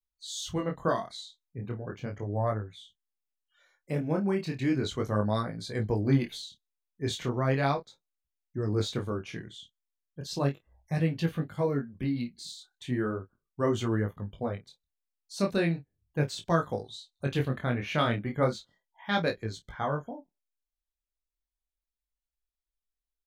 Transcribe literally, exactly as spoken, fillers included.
swim across into more gentle waters. And one way to do this with our minds and beliefs is to write out your list of virtues. It's like adding different colored beads to your rosary of complaint. Something that sparkles, a different kind of shine, because habit is powerful.